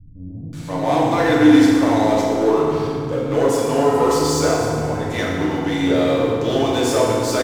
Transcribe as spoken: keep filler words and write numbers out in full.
From I'm not going to do these in chronological order, but north and north versus south and north. Again, we will be uh, blowing this up in the second.